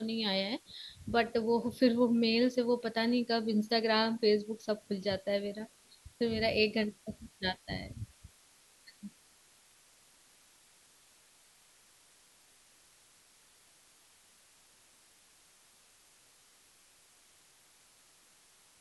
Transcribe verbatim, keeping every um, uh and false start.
नहीं आया है। बट वो फिर वो मेल से वो पता नहीं कब इंस्टाग्राम फेसबुक सब खुल जाता है मेरा। फिर मेरा एक घंटा खुल जाता है।